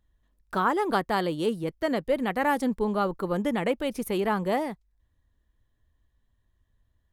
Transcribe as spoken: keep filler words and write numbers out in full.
காலங்காத்தாலயே எத்தன பேர் நடராஜன் பூங்காவுக்கு வந்து நடைப்பயிற்சி செய்றாங்க.